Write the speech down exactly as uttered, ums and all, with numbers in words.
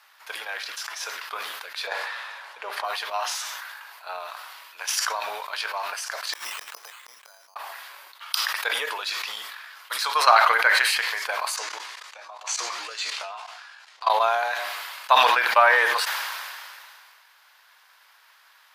který ne vždycky se vyplní, takže doufám, že vás uh, nesklamu a že vám dneska přiblížím to dnešní téma, který je důležitý. Oni jsou to základy, takže všechny téma jsou, témata jsou důležitá, ale ta modlitba je jedno